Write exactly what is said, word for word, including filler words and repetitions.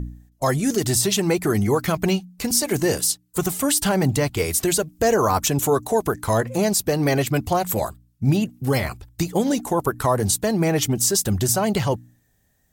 Are you the decision maker in your company? Consider this. For the first time in decades, there's a better option for a corporate card and spend management platform. Meet Ramp, the only corporate card and spend management system designed to help